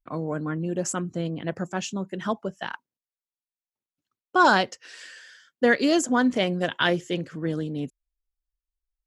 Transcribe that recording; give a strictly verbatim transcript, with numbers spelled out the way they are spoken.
or when we're new to something, and a professional can help with that. But there is one thing that I think really needs